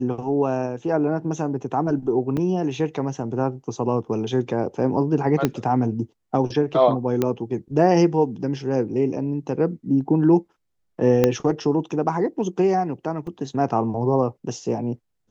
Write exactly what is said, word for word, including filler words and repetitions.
اللي هو في اعلانات مثلا بتتعمل باغنيه لشركه مثلا بتاعه اتصالات ولا شركه، فاهم قصدي؟ الحاجات اللي مثلا بتتعمل دي، او شركه اه موبايلات وكده، ده هيب هوب، ده مش راب. ليه؟ لان انت الراب بيكون له آه شويه شروط كده بقى، حاجات موسيقيه يعني وبتاع. انا كنت سمعت على الموضوع ده، بس يعني